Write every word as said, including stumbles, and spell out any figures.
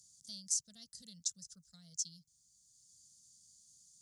Thanks, but I couldn't with propriety.